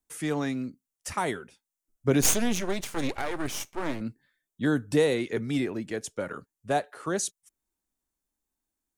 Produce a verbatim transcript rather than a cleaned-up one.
feeling tired. But as soon as you reach for the Irish Spring, your day immediately gets better. That crisp